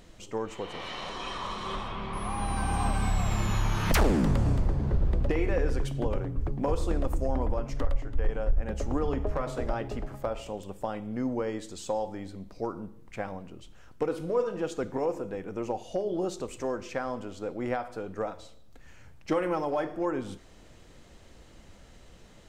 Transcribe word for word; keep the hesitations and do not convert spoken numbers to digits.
Storage switches. Data is exploding, mostly in the form of unstructured data, and it's really pressing I T professionals to find new ways to solve these important challenges. But it's more than just the growth of data. There's a whole list of storage challenges that we have to address. Joining me on the whiteboard is